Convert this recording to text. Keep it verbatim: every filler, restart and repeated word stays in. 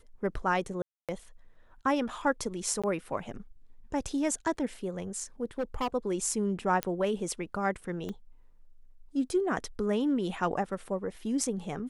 replied Elizabeth. "I am heartily sorry for him, but he has other feelings which will probably soon drive away his regard for me. You do not blame me, however, for refusing him.